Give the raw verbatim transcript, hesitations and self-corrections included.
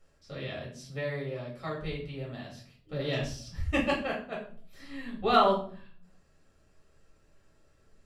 So yeah, it's very uh, Carpe Diem-esque. But yes. Well,